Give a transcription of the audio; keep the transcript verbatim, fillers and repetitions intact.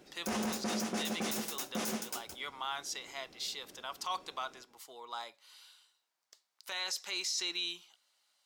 pivotal was just living in Philadelphia. Like, your mindset had to shift. And I've talked about this before. Like, fast-paced city,